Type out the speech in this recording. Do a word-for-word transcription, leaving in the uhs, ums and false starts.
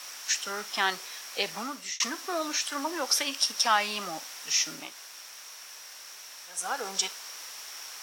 oluştururken e, bunu düşünüp mü oluşturmalı yoksa ilk hikayeyi mi düşünmeli? Yazar önce